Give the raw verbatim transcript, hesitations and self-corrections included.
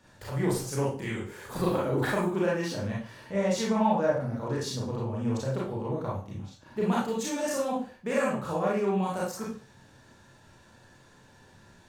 旅をさせろっていう言葉が浮かぶくらいでしたね。えー、シグマは穏やかな顔で父の言葉を引用したりと行動が変わっていました。で、まあ途中でそのベラの代わりをまた作って